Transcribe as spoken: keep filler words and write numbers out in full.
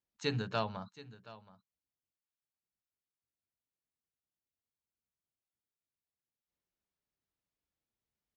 见得到吗？见得到吗？